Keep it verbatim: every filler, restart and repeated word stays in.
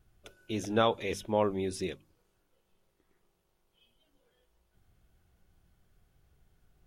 is now a small museum.